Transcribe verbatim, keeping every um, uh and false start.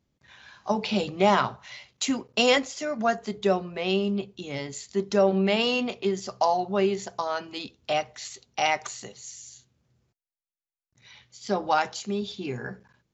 Okay, now, to answer what the domain is, the domain is always on the x-axis. So watch me here.